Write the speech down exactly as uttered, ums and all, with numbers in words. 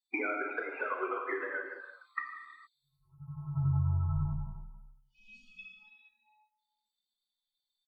You got the same shuttle. We hope you're there.